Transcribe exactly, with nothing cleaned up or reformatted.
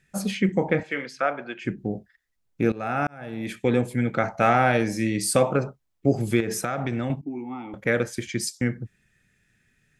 assistir qualquer filme, sabe? Do tipo, ir lá e escolher um filme no cartaz e só pra, por ver, sabe? Não por, um, ah, eu quero assistir esse filme.